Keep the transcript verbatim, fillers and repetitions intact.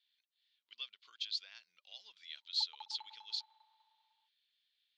We'd love to purchase that and all of the episodes so we can listen.